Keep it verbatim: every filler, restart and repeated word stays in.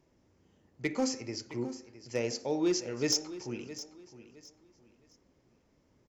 Because it is group, there is always a risk pooling.